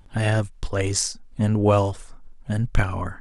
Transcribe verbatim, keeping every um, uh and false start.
I have place and wealth and power.